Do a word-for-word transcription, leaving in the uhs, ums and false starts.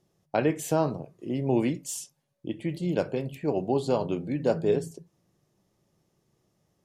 Alexandre Imovics étudie la peinture aux Beaux-Arts de Budapest.